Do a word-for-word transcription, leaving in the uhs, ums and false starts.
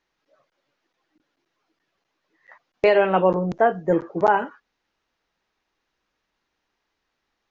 Però en la voluntat del cubà...